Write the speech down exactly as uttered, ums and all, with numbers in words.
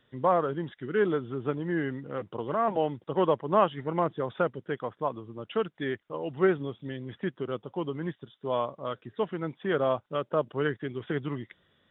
bar Rimski vrelec z zanimivim programom, tako da po naših informacijah vse poteka v skladu z načrti, obveznostmi investitorja, tako do ministrstva, ki sofinancira ta projekt in do vseh drugih